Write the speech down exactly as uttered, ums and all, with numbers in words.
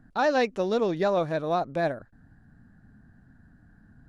I like the little yellowhead a lot better.